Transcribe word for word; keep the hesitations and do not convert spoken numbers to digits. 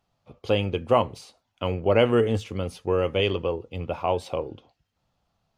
playing the drums and whatever instruments were available in the household.